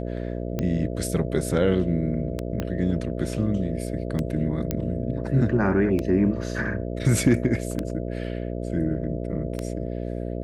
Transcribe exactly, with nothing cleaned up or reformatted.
y pues tropezar, un pequeño tropezón y seguir continuando. Sí, claro, y ahí seguimos. Sí, sí, sí, sí, definitivamente sí.